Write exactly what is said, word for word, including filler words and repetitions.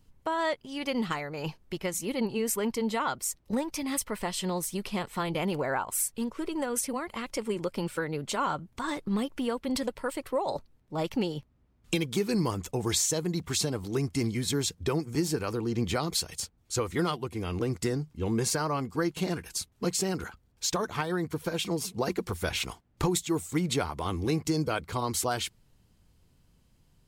But you didn't hire me because you didn't use LinkedIn Jobs. LinkedIn has professionals you can't find anywhere else, including those who aren't actively looking for a new job, but might be open to the perfect role, like me. In a given month, over seventy percent of LinkedIn users don't visit other leading job sites. So if you're not looking on LinkedIn, you'll miss out on great candidates, like Sandra. Start hiring professionals like a professional. Post your free job on linkedin dot com slash